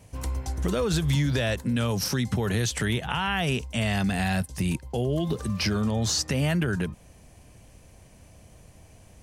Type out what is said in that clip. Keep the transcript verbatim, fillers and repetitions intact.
For those of you that know Freeport history, I am at the Old Journal Standard